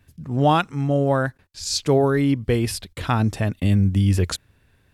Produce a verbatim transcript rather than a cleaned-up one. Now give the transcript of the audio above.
want more story-based content in these experiences.